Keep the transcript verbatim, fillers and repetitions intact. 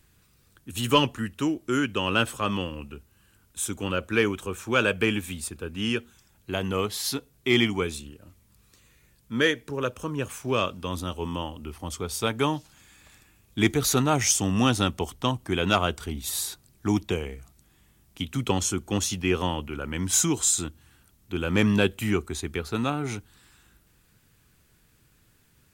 vivant plutôt, eux, dans l'inframonde, ce qu'on appelait autrefois la belle vie, c'est-à-dire la noce et les loisirs. Mais pour la première fois dans un roman de François Sagan, les personnages sont moins importants que la narratrice, l'auteur, qui, tout en se considérant de la même source, de la même nature que ses personnages,